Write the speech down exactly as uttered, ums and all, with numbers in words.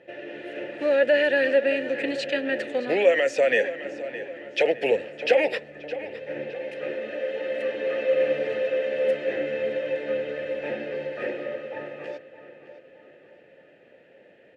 Bu arada herhalde beyim bugün hiç gelmedi konağa. Bul hemen Saniye. Çabuk bulun. Çabuk. Çabuk.